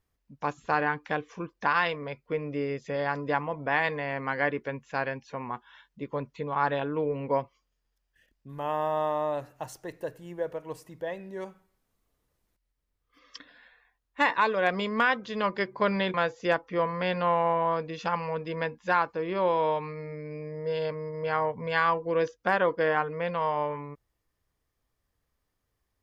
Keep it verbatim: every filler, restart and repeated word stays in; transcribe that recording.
passare anche al full time e quindi se andiamo bene, magari pensare insomma di continuare a lungo. Ma aspettative per lo stipendio? Eh, allora, mi immagino che con il ma sia più o meno, diciamo, dimezzato. Io mm, mi, mi au- mi auguro e spero che almeno